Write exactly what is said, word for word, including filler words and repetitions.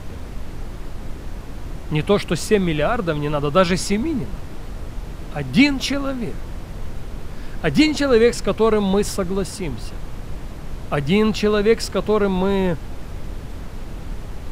Не то, что семь миллиардов не надо, даже семи не надо. Один человек. Один человек, с которым мы согласимся. Один человек, с которым мы